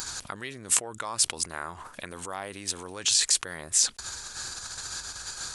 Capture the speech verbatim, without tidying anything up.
I'm reading the four Gospels now, and the varieties of religious experience.